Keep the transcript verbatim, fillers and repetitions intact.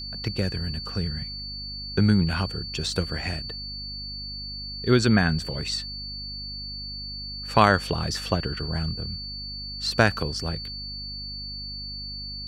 together in a clearing. The moon hovered just overhead. It was a man's voice. Fireflies fluttered around them, speckles like